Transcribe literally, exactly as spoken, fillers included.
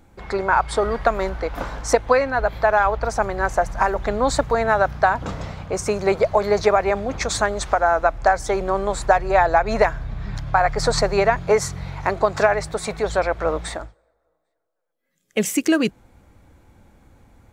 El clima, absolutamente. Se pueden adaptar a otras amenazas. A lo que no se pueden adaptar, es si le, hoy les llevaría muchos años para adaptarse y no nos daría la vida para que eso se diera, es encontrar estos sitios de reproducción. El ciclo vital